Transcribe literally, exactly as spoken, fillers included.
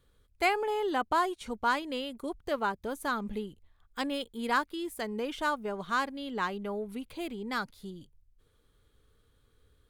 તેમણે લપાઈ છુપાઈને ગુપ્ત વાતો સાંભળી અને ઇરાકી સંદેશાવ્યવહારની લાઈનો વિખેરી નાખી.